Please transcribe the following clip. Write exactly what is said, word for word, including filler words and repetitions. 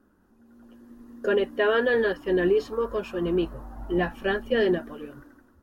Conectaban al nacionalismo con su enemigo, la Francia de Napoleón.